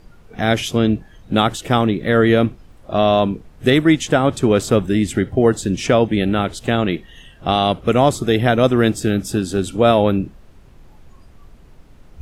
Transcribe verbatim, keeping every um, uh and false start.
Ashland, Knox County area. Um, they reached out to us of these reports in Shelby and Knox County, uh, but also they had other incidences as well. And